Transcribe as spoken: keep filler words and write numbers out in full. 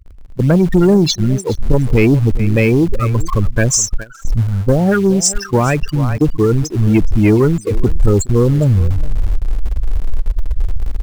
The manipulations of Pompey had made, I must confess, very striking difference in the appearance of the personal man.